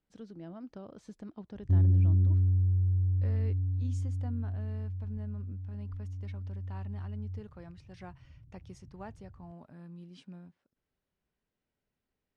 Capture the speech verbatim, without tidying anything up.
zrozumiałam, to system autorytarny rządów? I system w pewnym, pewnej kwestii też autorytarny, ale nie tylko. Ja myślę, że takie sytuacje, jaką mieliśmy w